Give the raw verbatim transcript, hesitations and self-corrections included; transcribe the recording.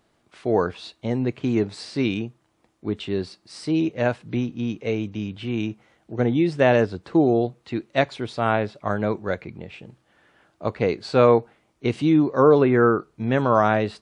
force in the key of C, which is C, F, B, E, A, D, G. We're going to use that as a tool to exercise our note recognition. Okay, so if you earlier memorized